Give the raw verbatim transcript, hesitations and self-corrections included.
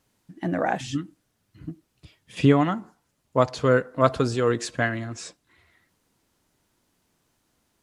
in the rush. Mm-hmm. Mm-hmm. Fiona, what were what was your experience?